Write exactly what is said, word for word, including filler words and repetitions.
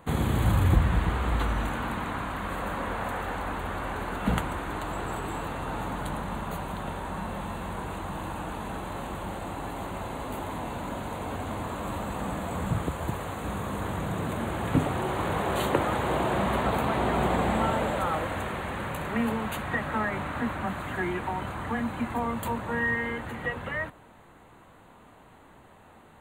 Decorate Christmas tree on twenty-fourth of uh, December.